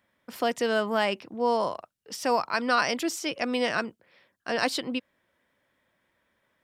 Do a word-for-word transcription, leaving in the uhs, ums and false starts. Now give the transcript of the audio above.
reflective of like, well, so I'm not interested. I mean, I'm, I shouldn't be